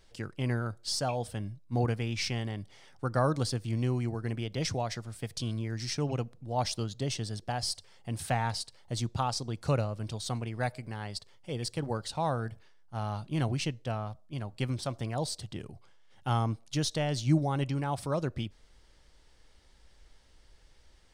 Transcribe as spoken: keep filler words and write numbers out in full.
your inner self and motivation. And regardless if you knew you were going to be a dishwasher for fifteen years, you still would have washed those dishes as best and fast as you possibly could have until somebody recognized, hey, this kid works hard. Uh, you know, we should, uh, you know, give him something else to do. Um, just as you want to do now for other people.